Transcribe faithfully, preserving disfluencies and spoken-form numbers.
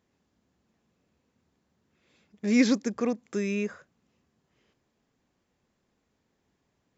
вижу ты крутых